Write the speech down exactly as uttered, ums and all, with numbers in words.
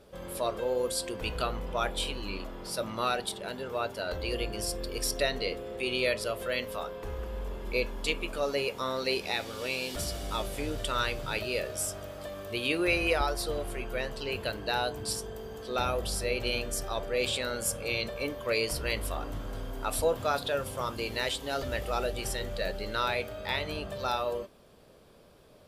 for Rhodes to become partially submerged underwater during extended periods of rainfall. It typically only ever rains a few times a year. The U A E also frequently conducts cloud seeding operations in increased rainfall. A forecaster from the National Meteorology Center denied any cloud